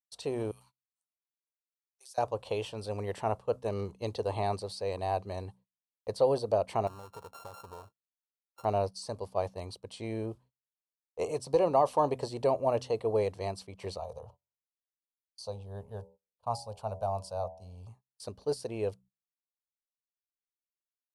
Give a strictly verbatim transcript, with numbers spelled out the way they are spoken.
to these applications, and when you're trying to put them into the hands of, say, an admin, it's always about trying to make it accessible, trying to simplify things. But you, it's a bit of an art form because you don't want to take away advanced features either. So you're you're constantly trying to balance out the simplicity of